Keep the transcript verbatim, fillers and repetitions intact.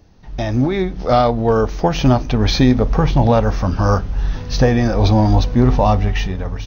And we uh, were fortunate enough to receive a personal letter from her stating that it was one of the most beautiful objects she had ever seen.